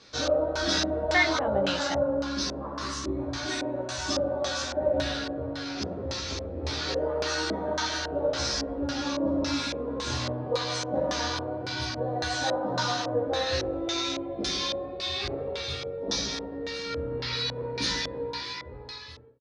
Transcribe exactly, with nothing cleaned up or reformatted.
Turn combination.